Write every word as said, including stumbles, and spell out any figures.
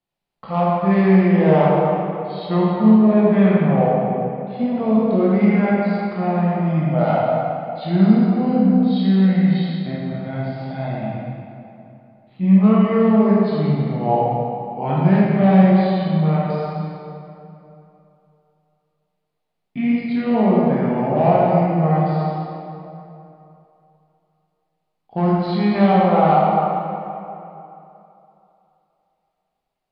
家庭や職場でも火の取り扱いには十分注意してください。火の用心をお願いします。以上で終わります。こちらは